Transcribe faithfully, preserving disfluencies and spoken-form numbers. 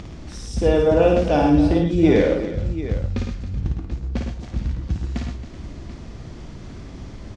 several times a year.